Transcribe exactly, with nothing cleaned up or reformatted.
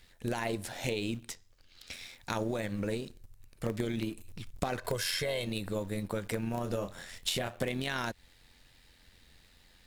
Live Aid a Wembley, proprio lì il palcoscenico che in qualche modo ci ha premiato.